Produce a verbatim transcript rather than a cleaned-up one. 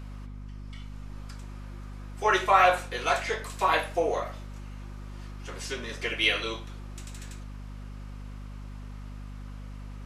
forty-five electric five four, which I'm assuming is going to be a loop.